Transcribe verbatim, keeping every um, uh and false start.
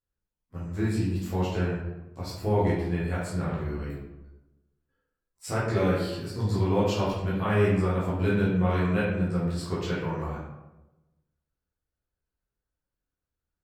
Man will sich nicht vorstellen, was vorgeht in den Herzen der Angehörigen. Zeitgleich ist unsere Lordschaft mit einigen seiner verblendeten Marionetten in seinem Discord-Chat online.